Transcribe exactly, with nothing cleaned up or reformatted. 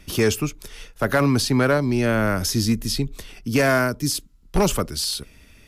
αρχές τους. Θα κάνουμε σήμερα μια συζήτηση για τις πρόσφατες